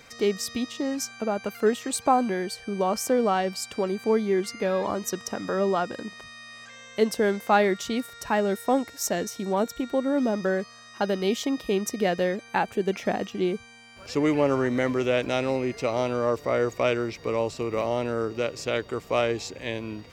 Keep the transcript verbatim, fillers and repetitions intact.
gave speeches about the first responders who lost their lives twenty-four years ago on September eleventh. Interim Fire Chief Tyler Funk says he wants people to remember how the nation came together after the tragedy. So we want to remember that, not only to honor our firefighters, but also to honor that sacrifice and